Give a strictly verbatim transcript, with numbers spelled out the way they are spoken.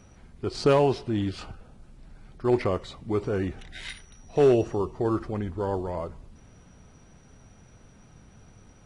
that sells these drill chucks with a hole for a quarter twenty draw rod.